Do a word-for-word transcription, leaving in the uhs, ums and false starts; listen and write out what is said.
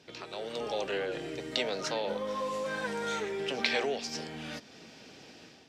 다가오는 거를 느끼면서 좀 괴로웠어요.